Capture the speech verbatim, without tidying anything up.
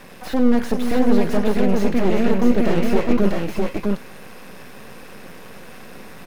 Són una excepció dels exemples del municipi de lliure competència i contradicció i